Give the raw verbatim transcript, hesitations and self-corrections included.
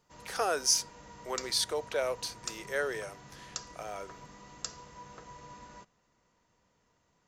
because when we scoped out the area, uh,